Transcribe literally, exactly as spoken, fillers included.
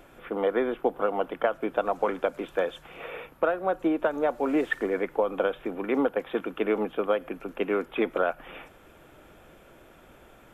Εφημερίδες που πραγματικά του ήταν απόλυτα πιστές. Πράγματι ήταν μια πολύ σκληρή κόντρα στη Βουλή μεταξύ του κυρίου Μητσοτάκη και του κυρίου Τσίπρα.